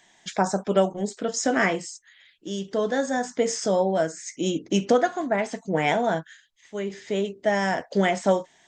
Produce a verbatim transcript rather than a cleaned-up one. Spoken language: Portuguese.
gente passa por alguns profissionais. E todas as pessoas, e, e toda a conversa com ela foi feita com essa outra